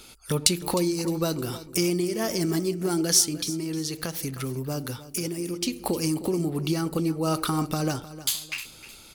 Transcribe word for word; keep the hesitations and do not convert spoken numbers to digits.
Lutikko y'e Lubaga. Eno era emanyiddwa nga Saint Mary's Cathedral Lubaga. Eno ye lutikko enkulu mu budyankoni bwa Kampala.